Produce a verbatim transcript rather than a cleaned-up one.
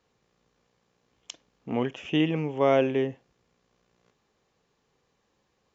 мультфильм валли